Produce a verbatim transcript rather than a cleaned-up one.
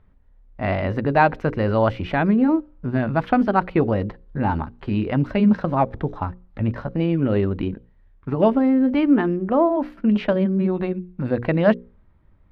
זה גדל קצת לאזור השישה מיליון, ועכשיו זה רק יורד. למה? כי הם חיים בחברה פתוחה, הם מתחתנים לא יהודים, ורוב הילדים הם לא נשארים יהודים, וכנראה